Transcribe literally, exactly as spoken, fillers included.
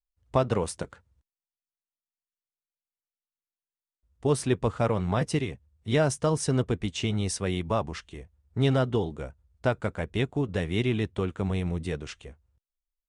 Подросток. После похорон матери я остался на попечении своей бабушки, ненадолго, так как опеку доверили только моему дедушке.